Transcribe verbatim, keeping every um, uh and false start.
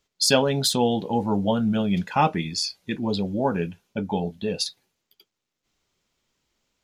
Selling sold over one million copies, it was awarded a gold disc.